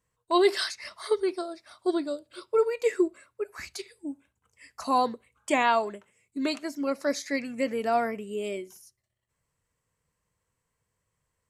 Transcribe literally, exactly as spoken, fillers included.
Oh my gosh, oh my gosh, oh my gosh. What do we do? What do we do? Calm down. You make this more frustrating than it already is.